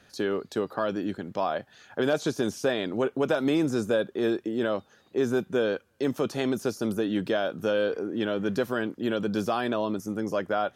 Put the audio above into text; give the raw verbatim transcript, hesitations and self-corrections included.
to to a car that you can buy. I mean, that's just insane. What what that means is that it, you know is that the infotainment systems that you get, the you know the different you know the design elements and things like that,